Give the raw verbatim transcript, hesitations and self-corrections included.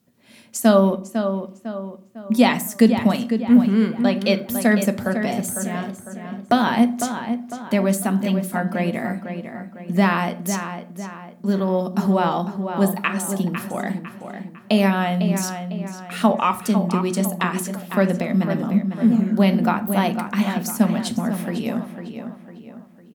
So, so, so, so yes, good yes, point. Good point. Mm-hmm. Like it like serves it a purpose, serves a purpose. Yes. But, but, but there was something, there was far, something greater far greater that that that little Joel was asking was for. Asking for. And, and, and how often how do we just ask we just for the bare minimum, bare minimum. Mm-hmm. when God's when like, God's I have like, so much more for you. For you.